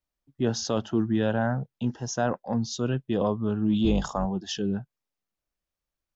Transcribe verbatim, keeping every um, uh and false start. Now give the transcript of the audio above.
یا ساطور بیارم این پسر عنصر بی‌آبرویی این خانواده شده